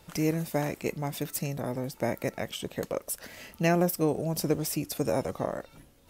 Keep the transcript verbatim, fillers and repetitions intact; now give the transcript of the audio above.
did in fact get my fifteen dollars back at Extra Care Bucks. Now let's go on to the receipts for the other card.